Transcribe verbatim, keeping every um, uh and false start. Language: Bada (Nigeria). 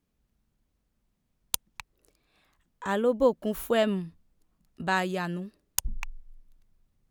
Alobok kufuem bayanu.